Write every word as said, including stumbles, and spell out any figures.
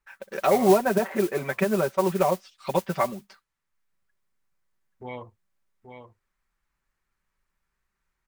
او وانا داخل المكان اللي هيصلوا فيه العصر خبطت في عمود. واو. واو.